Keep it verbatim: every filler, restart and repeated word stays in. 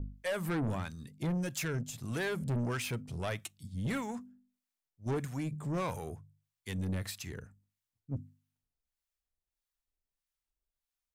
everyone in the church lived and worshiped like you, would we grow in the next year?